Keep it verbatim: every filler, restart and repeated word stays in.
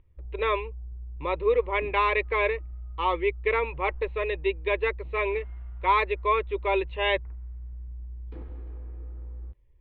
रत्नम, मधुर भण्डारकर आ विक्रम भट्ट सन दिग्गजक सङ्ग काज कऽ चुकल छथि।